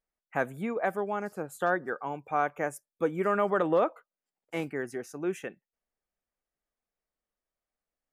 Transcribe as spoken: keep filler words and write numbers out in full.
Have you ever wanted to start your own podcast, but you don't know where to look? Anchor is your solution.